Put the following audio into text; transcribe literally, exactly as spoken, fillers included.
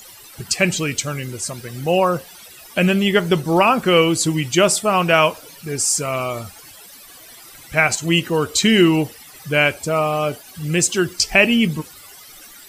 potentially turn into something more. And then you have the Broncos, who we just found out this uh, past week or two that uh, Mister Teddy